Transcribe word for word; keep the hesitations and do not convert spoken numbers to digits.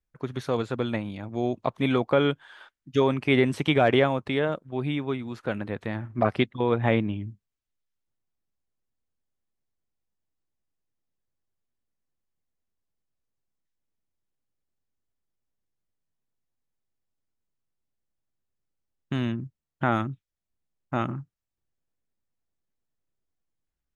कुछ भी सर्विसेबल नहीं है। वो अपनी लोकल जो उनकी एजेंसी की गाड़ियां होती है वो ही वो यूज़ करने देते हैं, बाकी तो है ही नहीं। हम्म। हाँ। हाँ।